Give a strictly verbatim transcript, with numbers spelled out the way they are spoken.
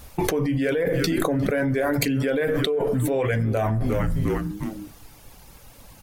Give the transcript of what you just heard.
Il gruppo di dialetti comprende anche il dialetto Volendam.